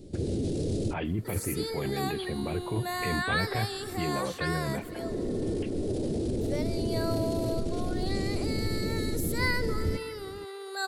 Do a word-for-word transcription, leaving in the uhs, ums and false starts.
Allí participó en el desembarco en Paracas y en la batalla de Nazca.